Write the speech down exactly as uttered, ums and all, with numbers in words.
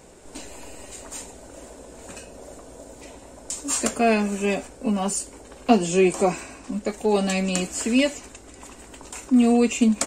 Такая уже у нас аджика. Вот такого она имеет цвет. Не очень